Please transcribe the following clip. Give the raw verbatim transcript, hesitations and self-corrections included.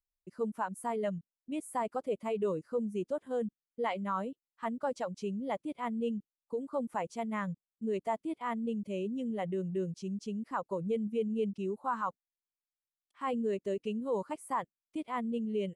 không phạm sai lầm, biết sai có thể thay đổi không gì tốt hơn, lại nói, hắn coi trọng chính là Tiết An Ninh, cũng không phải cha nàng, người ta Tiết An Ninh thế nhưng là đường đường chính chính khảo cổ nhân viên nghiên cứu khoa học. Hai người tới Kính Hồ khách sạn, Tiết An Ninh liền